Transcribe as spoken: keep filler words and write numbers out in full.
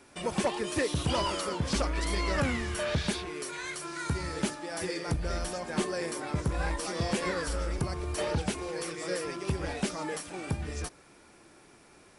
My fucking dick loving some suckers, nigga. Shit. Yeah, I hate like none off the blade. I can't like a